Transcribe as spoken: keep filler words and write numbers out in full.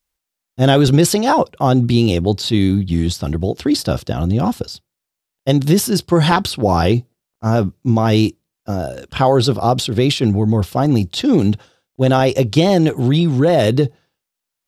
And I was missing out on being able to use Thunderbolt three stuff down in the office. And this is perhaps why uh, my uh, powers of observation were more finely tuned when I again reread